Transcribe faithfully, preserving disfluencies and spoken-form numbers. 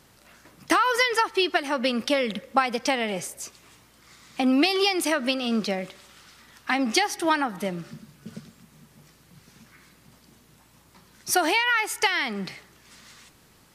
Thousands of people have been killed by the terrorists, and millions have been injured. I'm just one of them. So here I stand,